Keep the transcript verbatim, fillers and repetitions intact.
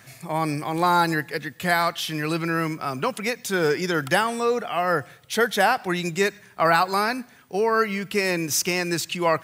on online, you're at your couch in your living room, um, don't forget to either download our church app where you can get our outline, or you can scan this Q R